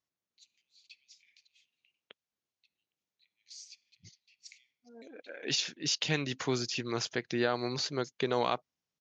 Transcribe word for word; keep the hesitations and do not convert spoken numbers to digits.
Ich, ich kenne die positiven Aspekte, ja, man muss immer genau ab,